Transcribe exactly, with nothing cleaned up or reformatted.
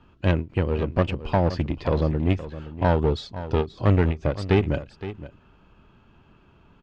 And, you know, there's a bunch of policy details underneath all this, the, underneath that statement.